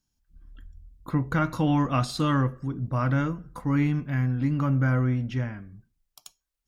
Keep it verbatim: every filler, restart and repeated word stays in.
Croquettes are served with butter, cream and lingonberry jam.